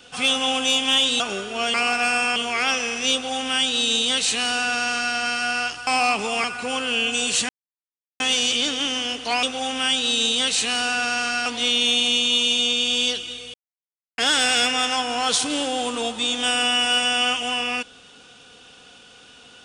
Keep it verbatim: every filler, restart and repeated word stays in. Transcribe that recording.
يغفر لمن ولا يعذب من يشاء وهو كل شيء قريب من يشاء قدير. آمن الرسول بما